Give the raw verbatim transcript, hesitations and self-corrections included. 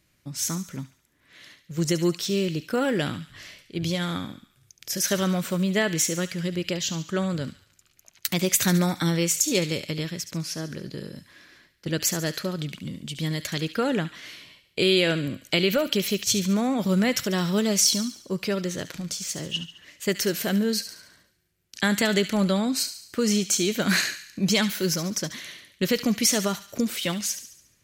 simple. Vous évoquiez l'école, eh bien, ce serait vraiment formidable. Et c'est vrai que Rebecca Shankland est extrêmement investie. Elle est, elle est responsable de, de l'Observatoire du, du bien-être à l'école. Et euh, elle évoque effectivement remettre la relation au cœur des apprentissages. Cette fameuse interdépendance positive, bienfaisante, le fait qu'on puisse avoir confiance